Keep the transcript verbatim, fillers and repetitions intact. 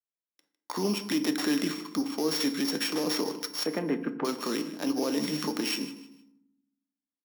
Grooms pleaded guilty to first-degree sexual assault, second-degree perjury, and violating probation.